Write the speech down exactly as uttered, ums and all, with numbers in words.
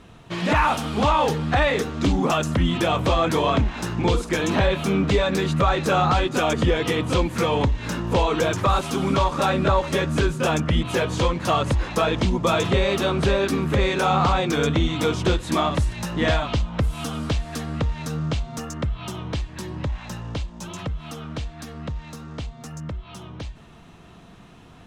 Ja, wow, ey, du hast wieder verloren. Muskeln helfen dir nicht weiter, Alter, hier geht's um Flow. Vor Rap warst du noch ein Lauch, jetzt ist dein Bizeps schon krass, weil du bei jedem Silbenfehler eine Liegestütz machst, yeah.